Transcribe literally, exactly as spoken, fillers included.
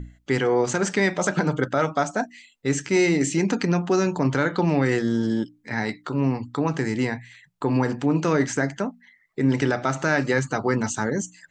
Pero ¿sabes qué me pasa cuando preparo pasta? Es que siento que no puedo encontrar como el, ay, ¿cómo, cómo te diría? Como el punto exacto en el que la pasta ya está buena, ¿sabes?